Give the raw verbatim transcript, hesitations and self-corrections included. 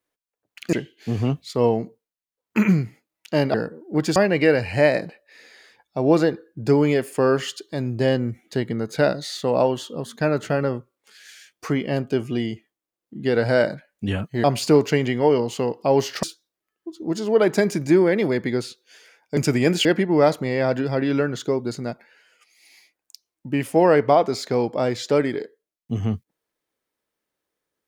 Mm-hmm. So, and which is trying to get ahead. I wasn't doing it first and then taking the test. So I was I was kind of trying to preemptively get ahead. Yeah. Here. I'm still changing oil. So I was trying, which is what I tend to do anyway, because into the industry, people who ask me, hey, how do, how do you learn the scope, this and that? Before I bought the scope, I studied it. Mm-hmm.